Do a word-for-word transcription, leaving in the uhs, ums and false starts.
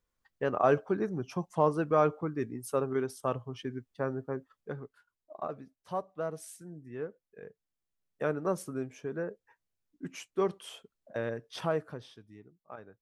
Yani alkol dedim de çok fazla bir alkol değil. İnsanı böyle sarhoş edip kendi kay- Ya abi tat versin diye e, yani nasıl diyeyim şöyle üç dört e, çay kaşığı diyelim. Aynen.